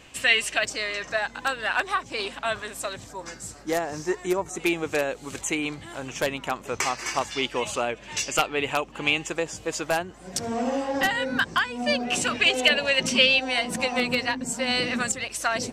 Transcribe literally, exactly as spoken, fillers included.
those criteria, but I don't know, I'm happy um, with a solid performance. Yeah, and you've obviously been with a with a team and a training camp for the past, past week or so. Has that really helped coming into this this event? Um, I think sort of being together with a team, yeah, it's good, really good atmosphere. Everyone's really excited